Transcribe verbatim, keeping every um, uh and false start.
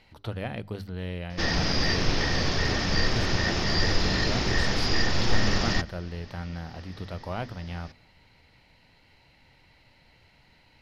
aktorea, ekoizle taldeetan aritutakoak, baina